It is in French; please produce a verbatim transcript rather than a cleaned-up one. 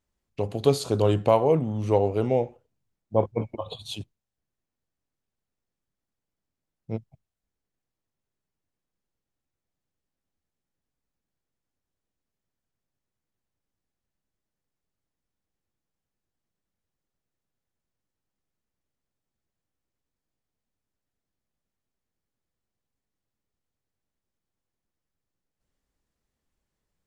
Genre pour toi, ce serait dans les paroles ou genre vraiment d'un point de vue artistique? Mm.